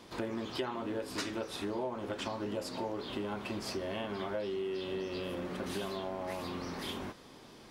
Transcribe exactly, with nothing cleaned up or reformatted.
Sperimentiamo diverse situazioni, facciamo degli ascolti anche insieme, magari abbiamo